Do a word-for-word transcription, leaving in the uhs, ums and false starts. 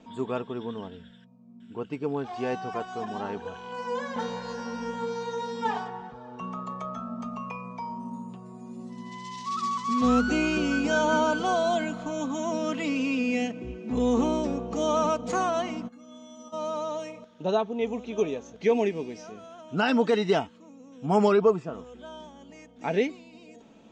যোগাৰ কৰিব নোৱাৰিম গতিকে মই জীয়াই থকাতকৈ মৰাই ভাল নদীয়ালৰ খুহৰিয়ে বহু কথাই কয় দাদা আপুনি এইবোৰ কি কৰি আছে কিয় মৰিব গৈছে নাই মোক এৰি দিয়া মই মৰিব বিচাৰো আৰে